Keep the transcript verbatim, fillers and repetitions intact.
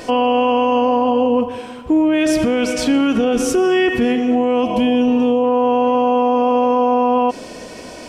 whispers to the sleeping world below.